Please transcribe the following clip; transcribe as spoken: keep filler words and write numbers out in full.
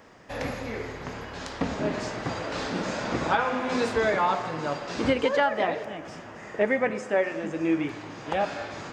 I don't do this very often though. You did a good job there. Thanks. Everybody started as a newbie. Yep.